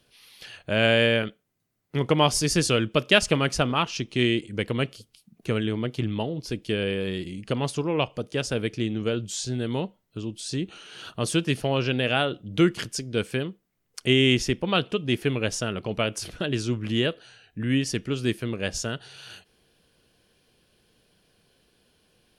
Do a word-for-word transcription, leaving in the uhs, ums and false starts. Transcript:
Euh, on va commencer, c'est ça. Le podcast, comment que ça marche, c'est que, ben, comment qu'ils comment qu'ils le montrent, c'est qu'ils commencent toujours leur podcast avec les nouvelles du cinéma, eux autres aussi. Ensuite, ils font en général deux critiques de films. Et c'est pas mal tous des films récents, là, comparativement à Les Oubliettes. Lui, c'est plus des films récents.